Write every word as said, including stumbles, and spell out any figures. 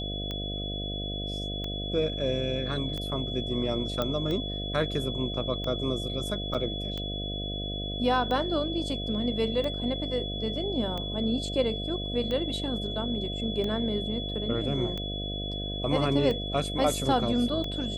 İşte e, hani lütfen bu dediğimi yanlış anlamayın. Herkese bunu tabaklardan hazırlasak para biter. Ya ben de onu diyecektim. Hani velilere kanepe de- dedin ya. Hani hiç gerek yok. Velilere bir şey hazırlanmayacak. Çünkü genel mezuniyet töreni Öyle ya mi? bu. Ama Evet hani evet. aç mı Hani aç mı stadyumda kalsın? oturacak.